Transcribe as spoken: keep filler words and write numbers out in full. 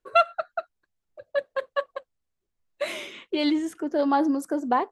E eles escutam umas músicas bacanas.